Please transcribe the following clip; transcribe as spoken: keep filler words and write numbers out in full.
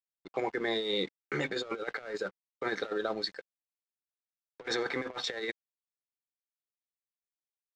como que me, me empezó a doler la cabeza con el trago y la música. Por eso fue que me marché ahí.